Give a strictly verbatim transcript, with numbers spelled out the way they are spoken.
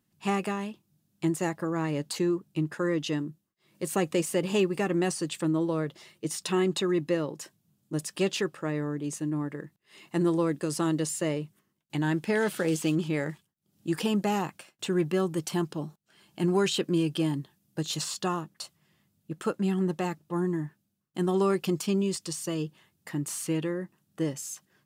Haggai and Zechariah, too, encourage him. It's like they said, hey, we got a message from the Lord. It's time to rebuild. Let's get your priorities in order. And the Lord goes on to say, and I'm paraphrasing here, you came back to rebuild the temple and worship me again, but you stopped. You put me on the back burner. And the Lord continues to say, consider this.